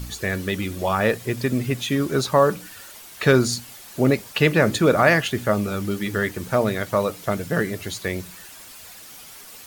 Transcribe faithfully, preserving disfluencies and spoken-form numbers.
understand maybe why it, it didn't hit you as hard. Because when it came down to it, I actually found the movie very compelling. I found it, found it very interesting.